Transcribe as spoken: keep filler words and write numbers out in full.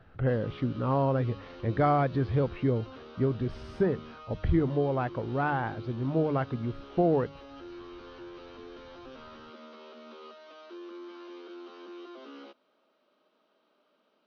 parachute and all that, and God just helps your your descent appear more like a rise, and more like a euphoric